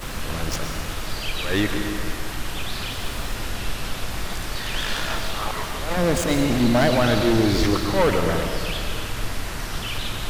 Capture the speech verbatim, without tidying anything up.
Baik. Another thing you might want to do is record a minute.